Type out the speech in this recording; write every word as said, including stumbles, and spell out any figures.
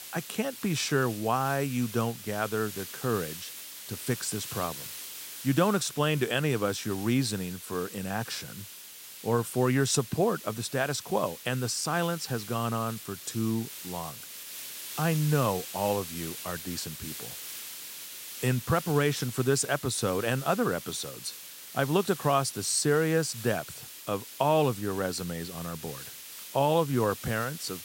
I can't be sure why you don't gather the courage to fix this problem. You don't explain to any of us your reasoning for inaction or for your support of the status quo, and the silence has gone on for too long. I know all of you are decent people. In preparation for this episode and other episodes, I've looked across the serious depth of all of your resumes on our board. All of you are parents of